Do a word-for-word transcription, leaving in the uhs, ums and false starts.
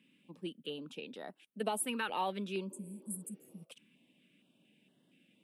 complete game changer. The best thing about Olive and June is it's a collection.